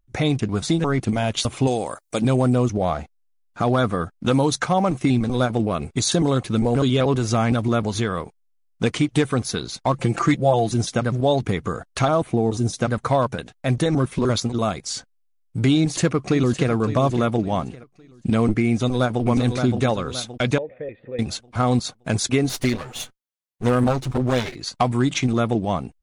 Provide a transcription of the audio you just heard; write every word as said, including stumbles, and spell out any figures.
painted with scenery to match the floor, but no one knows why. However, the most common theme in Level one is similar to the mono yellow design of Level zero. The key differences are concrete walls instead of wallpaper, tile floors instead of carpet, and dimmer fluorescent lights. Beans typically lurk at or above Level one. Known beans on Level one include dullers, adult facelings, hounds, and skin stealers. There are multiple ways of reaching Level one.